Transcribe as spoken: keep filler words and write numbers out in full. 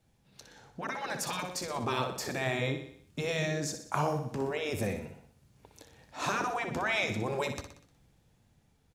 What I want to talk to you about today is our breathing. How do we breathe when we